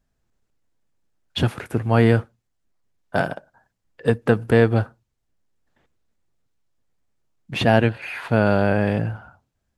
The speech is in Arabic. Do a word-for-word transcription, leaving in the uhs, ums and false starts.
شفرة المية. آه، الدبابة. مش عارف. آه،